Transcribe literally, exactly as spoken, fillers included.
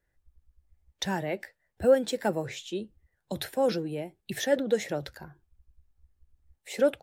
Czarek, pełen ciekawości, otworzył je i wszedł do środka. W środku